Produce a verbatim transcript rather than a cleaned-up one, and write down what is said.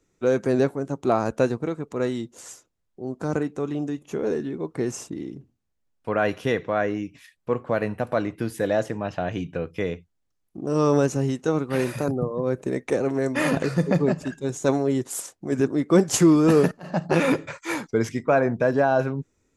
Pero depende de cuánta plata. Yo creo que por ahí un carrito lindo y chévere, yo digo que sí. Por ahí, ¿qué? Por ahí, por cuarenta palitos usted le hace masajito, ¿qué? No, masajito por cuarenta no, tiene que darme más. Este cuchito está muy, muy, de- muy conchudo. Pero es que cuarenta ya son